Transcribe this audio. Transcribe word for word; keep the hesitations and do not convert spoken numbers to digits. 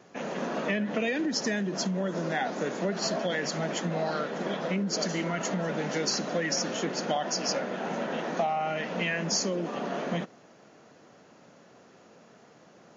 And but I understand it's more than that. That Voyage Supply is much more, aims to be much more than just a place that ships boxes out. Uh, and so my